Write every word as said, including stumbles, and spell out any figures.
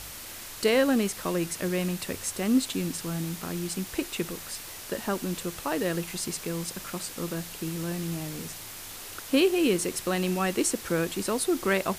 Dale and his colleagues are aiming to extend students' learning by using picture books that help them to apply their literacy skills across other key learning areas. Here he is explaining why this approach is also a great opportunity